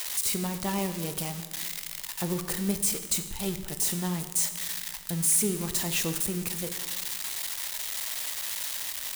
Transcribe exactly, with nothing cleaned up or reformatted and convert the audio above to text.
to my diary again. I will commit it to paper tonight and see what I shall think of it.